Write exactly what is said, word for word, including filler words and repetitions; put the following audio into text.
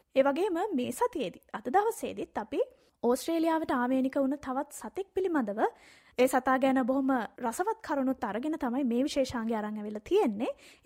ඒ වගේම මේ සතියේදී අද දවසේදීත් අපි ඕස්ට්‍රේලියාවට ආවේනික වුණ තවත් සතෙක් පිළිබඳව ඒ සතා ගැන බොහොම රසවත් කරුණුත් අරගෙන තමයි මේ විශේෂාංගය අරන් ඇවිල්ලා තියෙන්නේ.